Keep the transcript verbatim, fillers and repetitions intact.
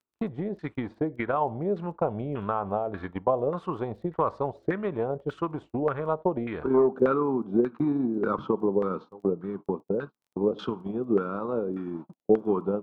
que disse que seguirá o mesmo caminho na análise de balanços em situação semelhante sob sua relatoria. Eu quero dizer que a sua prorrogação para mim é importante. Estou assumindo ela e concordando